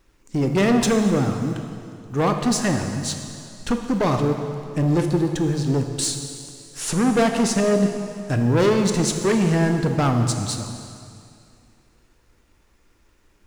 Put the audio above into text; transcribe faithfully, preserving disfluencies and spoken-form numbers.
He again turned round, dropped his hands, took the bottle and lifted it to his lips, threw back his head and raised his free hand to balance himself.